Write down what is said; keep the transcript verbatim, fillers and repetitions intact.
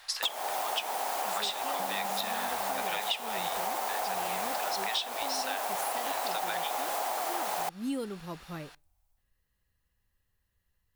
Jesteśmy po meczu. Właśnie w klubie, gdzie wygraliśmy i zajmujemy teraz pierwsze miejsce w tabeli. Mi অনুভব হয়